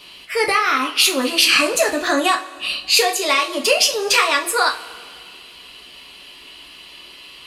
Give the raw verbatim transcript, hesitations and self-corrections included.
贺德尔是我认识很久的朋友，说起来也真是阴差阳错。